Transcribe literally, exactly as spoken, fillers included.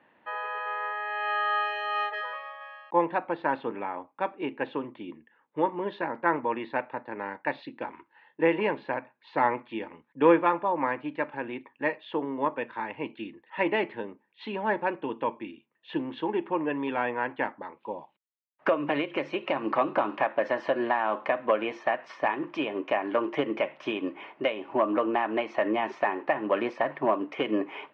กองทัพประชาชนลาวกับเอกชนจีนร่วมมือสร้างตั้งบริษัทพัฒนากสิกรรมและเลี้ยงสัตว์สางเจียงโดยวางเป้าหมายที่จะผลิตและส่งงัวไปขายให้จีนให้ได้ถึง สี่ร้อยพัน ตัวต่อปีซึ่งสูงริดพลเงินมีรายงานจากบางกอกกรมผลิตกสิกรรมของกองทัพประชาชนลาวกับบริษัทสางเจียงการลงทุนจากจีนได้ร่วมลงนามในสัญญาสร้างตั้งบริษัทร่วมทุน